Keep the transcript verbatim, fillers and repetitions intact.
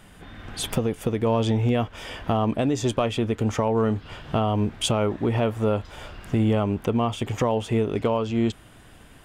for the, for the guys in here, um, and this is basically the control room. Um, so we have the, the, um, the master controls here that the guys use.